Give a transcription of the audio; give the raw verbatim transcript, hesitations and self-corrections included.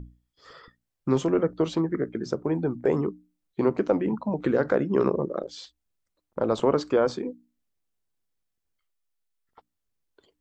No solo el actor significa que le está poniendo empeño, sino que también como que le da cariño, ¿no? A las, a las obras que hace.